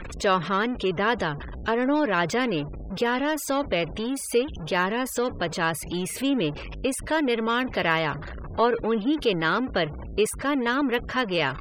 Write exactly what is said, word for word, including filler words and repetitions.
चौहान के दादा अर्णोराजा ने ग्यारह सौ पैंतीस से ग्यारह सौ पचास ईस्वी में इसका निर्माण कराया और उन्हीं के नाम पर इसका नाम रखा गया।